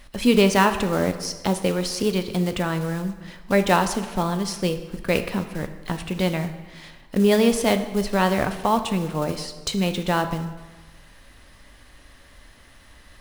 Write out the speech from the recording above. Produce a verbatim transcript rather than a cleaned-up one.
A few days afterwards, as they were seated in the drawing-room, where Jos had fallen asleep with great comfort after dinner, Amelia said with rather a faltering voice to Major Dobbin,